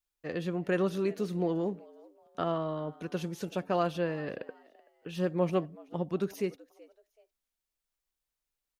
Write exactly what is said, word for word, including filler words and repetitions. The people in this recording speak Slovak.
že mu predĺžili tú zmluvu, uh, pretože by som čakala, že, že možno ho budú chcieť